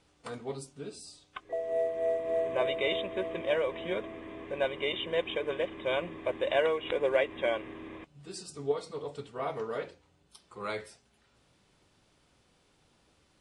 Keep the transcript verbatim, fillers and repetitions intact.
And what is this? The navigation system error occurred. The navigation map shows a left turn, but the arrow shows a right turn. This is the voice note of the driver, right? Correct.